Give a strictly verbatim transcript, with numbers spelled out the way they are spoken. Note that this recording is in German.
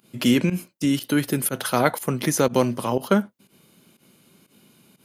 gegeben, die ich durch den Vertrag von Lissabon brauche?